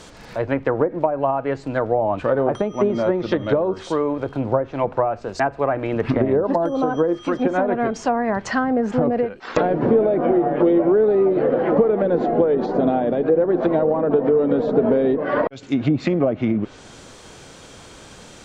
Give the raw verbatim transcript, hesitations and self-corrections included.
I think they're written by lobbyists and they're wrong. Try to I think these things should the go through the congressional process. That's what I mean to change. The earmarks are great for Connecticut. Senator, I'm sorry, our time is limited. Okay. I feel like we, we really put him in his place tonight. I did everything I wanted to do in this debate. He seemed like he